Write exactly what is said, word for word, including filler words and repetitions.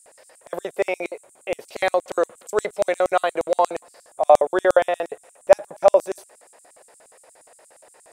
Everything is channeled through a three point oh nine to one uh, rear end. That propels this